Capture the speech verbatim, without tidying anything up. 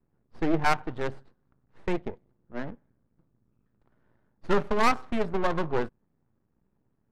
So you have to just fake it, right? So philosophy is the love of wisdom.